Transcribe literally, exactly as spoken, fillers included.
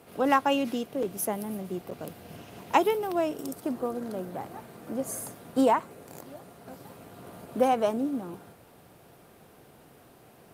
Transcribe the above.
Wala kayo dito eh. Di sana nandito kayo. I don't know why you keep going like that. Just, yeah? Do you have any? No.